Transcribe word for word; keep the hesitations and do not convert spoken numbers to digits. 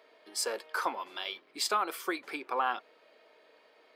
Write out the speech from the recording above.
and said, "Come on, mate, you're starting to freak people out."